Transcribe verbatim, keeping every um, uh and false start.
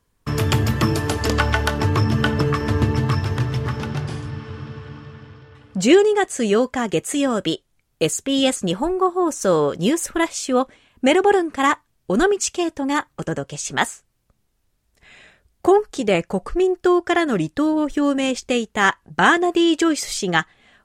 じゅうにがつようか月曜日、エスピーエス 日本語放送ニュースフラッシュをメルボルンから尾道ケイトがお届けします。今期で国民党からの離党を表明していたバーナディ・ジョイス氏が